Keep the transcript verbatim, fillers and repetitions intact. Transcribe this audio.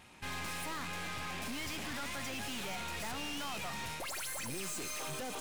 さあ ミュージックドットジェーピー でダウンロード ミュージックドット